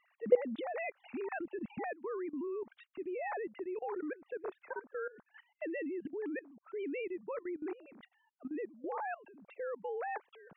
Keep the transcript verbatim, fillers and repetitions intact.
The dead Geddek's hands and head were removed to be added to the ornaments of his conqueror, and then his women cremated what remained amid wild and terrible laughter.